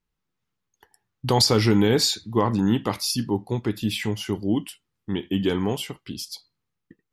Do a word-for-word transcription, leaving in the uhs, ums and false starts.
Dans sa jeunesse, Guardini participe aux compétitions sur route, mais également sur piste.